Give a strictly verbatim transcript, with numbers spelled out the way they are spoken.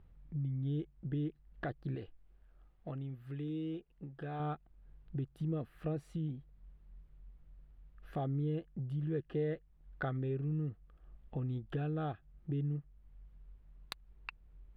ninge be kakile, onivle ga betima frasi famie dilueke kamerunu onigala benu.